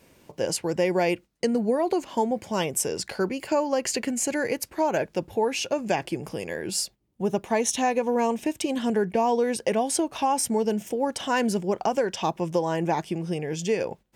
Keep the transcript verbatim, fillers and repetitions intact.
this, where they write, "In the world of home appliances, Kirby Co. likes to consider its product the Porsche of vacuum cleaners. With a price tag of around fifteen hundred dollars, it also costs more than four times of what other top-of-the-line vacuum cleaners do.